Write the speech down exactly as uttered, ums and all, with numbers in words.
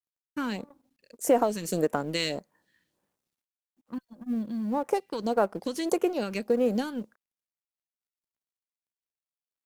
はい。シェアハウスに住んでたんで、うんうんうん。まあ結構長く、個人的には逆になん